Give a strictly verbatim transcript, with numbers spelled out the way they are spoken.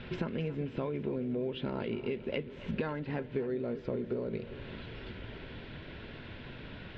If something is insoluble in water, it, it's going to have very low solubility.